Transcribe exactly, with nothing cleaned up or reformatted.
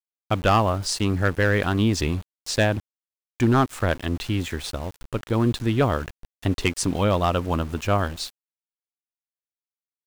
Abdallah, seeing her very uneasy, said, "Do not fret and tease yourself, but go into the yard, and take some oil out of one of the jars."